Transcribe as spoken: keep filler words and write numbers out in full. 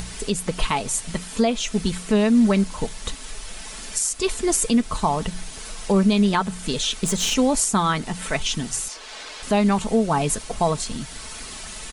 is the case, the flesh will be firm when cooked. Stiffness in a cod or in any other fish is a sure sign of freshness, though not always of quality.